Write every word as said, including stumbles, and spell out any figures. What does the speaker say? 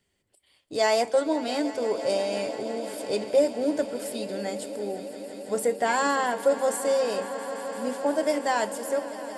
E aí, a todo momento, é, o, ele pergunta pro filho, né? Tipo, você tá. Foi você? Me conta a verdade. Se o seu